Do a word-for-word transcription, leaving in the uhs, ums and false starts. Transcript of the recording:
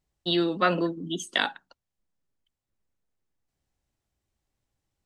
いう番組でした。